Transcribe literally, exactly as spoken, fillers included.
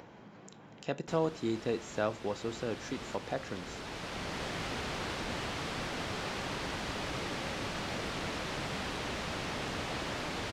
Capitol Theatre itself was also a treat for patrons.